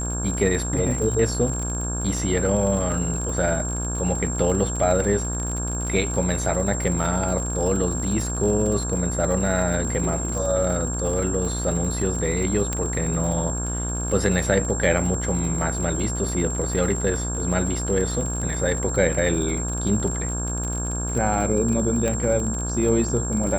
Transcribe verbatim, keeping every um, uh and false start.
Y que después de eso hicieron, o sea, como que todos los padres que comenzaron a quemar todos los discos, comenzaron a quemar toda, todos los anuncios de ellos, porque no, pues en esa época era mucho más mal visto. Si de por sí ahorita es, es mal visto eso, en esa época era el quíntuple. Claro, no tendrían que haber sido vistos como la